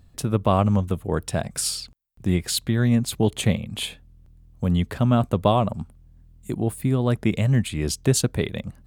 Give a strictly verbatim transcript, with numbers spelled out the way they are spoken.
to the bottom of the vortex, the experience will change. When you come out the bottom, it will feel like the energy is dissipating,